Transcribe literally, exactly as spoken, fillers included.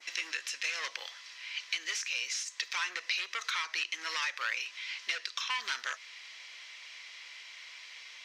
everything that's available. In this case, to find the paper copy in the library, note the call number